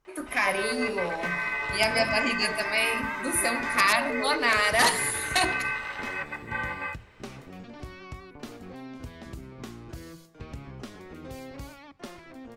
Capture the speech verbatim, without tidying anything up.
Muito carinho. E a minha barriga também do seu caro Nonara.